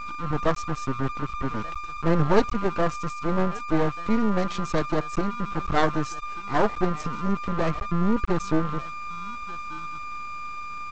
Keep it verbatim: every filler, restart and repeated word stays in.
über das, was sie wirklich bewegt. Mein heutiger Gast ist jemand, der vielen Menschen seit Jahrzehnten vertraut ist, auch wenn sie ihn vielleicht nie persönlich